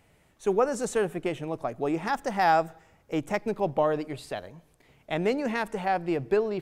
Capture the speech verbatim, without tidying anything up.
So what does the certification look like? Well, you have to have a technical bar that you're setting, and then you have to have the ability